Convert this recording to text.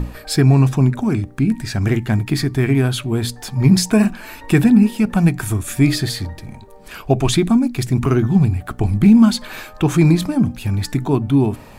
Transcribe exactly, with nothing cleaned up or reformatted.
σε μονοφωνικό ελ πι της αμερικανικής εταιρείας Westminster και δεν έχει επανεκδοθεί σε σι ντι. Όπως είπαμε και στην προηγούμενη εκπομπή μας, το φημισμένο πιανιστικό ντουο